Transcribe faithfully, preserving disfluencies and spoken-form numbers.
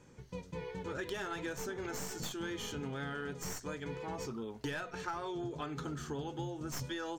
But again, I get stuck in a situation where it's, like, impossible. Get how uncontrollable this feels?